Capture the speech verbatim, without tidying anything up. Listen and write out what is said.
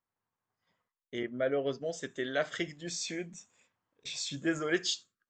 Et malheureusement, c'était l'Afrique du Sud. Je suis désolé, tu,